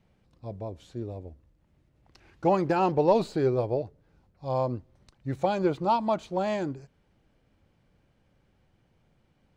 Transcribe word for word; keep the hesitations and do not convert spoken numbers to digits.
above sea level. Going down below sea level, um, you find there's not much land